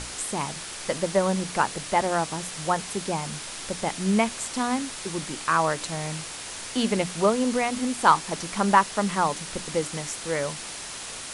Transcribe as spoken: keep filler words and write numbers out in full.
said that the villain had got the better of us once again, but that next time it would be our turn, even if William Brand himself had to come back from hell to put the business through.